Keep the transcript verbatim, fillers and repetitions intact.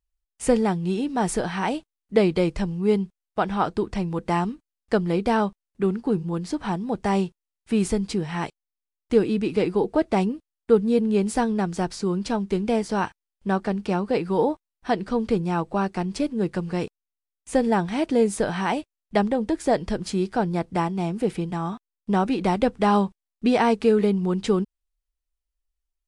Dân làng nghĩ mà sợ hãi, đẩy đẩy Thẩm Nguyên, bọn họ tụ thành một đám, cầm lấy đao, đốn củi muốn giúp hắn một tay, vì dân trừ hại. Tiểu Y bị gậy gỗ quất đánh, đột nhiên nghiến răng nằm rạp xuống trong tiếng đe dọa, nó cắn kéo gậy gỗ, hận không thể nhào qua cắn chết người cầm gậy. Dân làng hét lên sợ hãi, đám đông tức giận thậm chí còn nhặt đá ném về phía nó. Nó bị đá đập đau, bi ai kêu lên muốn trốn.